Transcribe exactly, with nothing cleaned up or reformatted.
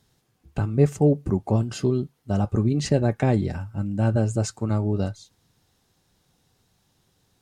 També fou procònsol de la província d'Acaia en dades desconegudes.